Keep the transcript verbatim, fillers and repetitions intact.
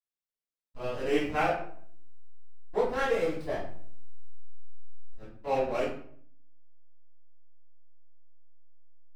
Uh, an A PAT? What kind of A PAT? All white.